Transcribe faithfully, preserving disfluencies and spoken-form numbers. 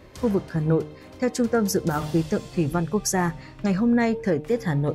Khu vực Hà Nội, theo Trung tâm Dự báo Khí tượng Thủy văn Quốc gia, ngày hôm nay thời tiết Hà Nội